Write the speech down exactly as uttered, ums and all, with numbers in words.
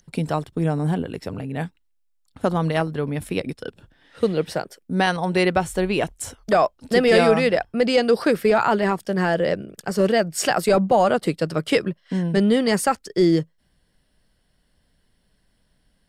Och inte alltid på Grönan heller liksom längre. För att man blir äldre och mer feg typ. hundra procent. Men om det är det bästa du vet. Ja, nej men jag, jag gjorde ju det. Men det är ändå sjukt för jag har aldrig haft den här alltså, rädsla. Alltså jag har bara tyckt att det var kul. Mm. Men nu när jag satt i